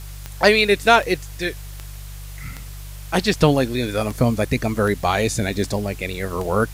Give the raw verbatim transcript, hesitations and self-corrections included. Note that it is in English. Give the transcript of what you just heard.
I mean, it's not. It's. It, I just don't like Lena Dunham films. I think I'm very biased, and I just don't like any of her work.